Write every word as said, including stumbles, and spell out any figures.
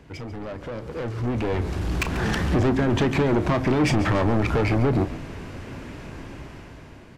Or something like that every day. You think that would take care of the population problem? Of course it wouldn't.